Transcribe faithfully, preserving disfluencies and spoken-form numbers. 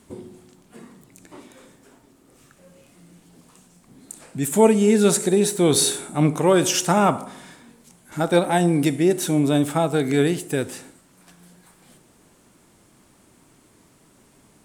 Bevor Jesus Christus am Kreuz starb, hat er ein Gebet um seinen Vater gerichtet.